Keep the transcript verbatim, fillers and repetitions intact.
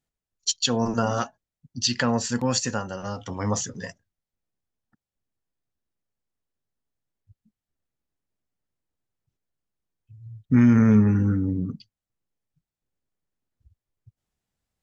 貴重な時間を過ごしてたんだなと思いますよね。うーん。